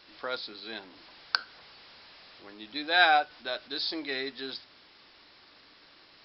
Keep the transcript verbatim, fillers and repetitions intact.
presses in. When you do that, that disengages